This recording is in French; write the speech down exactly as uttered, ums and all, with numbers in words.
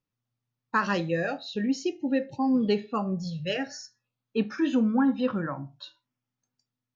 Par ailleurs, celui-ci pouvait prendre des formes diverses et plus ou moins virulentes.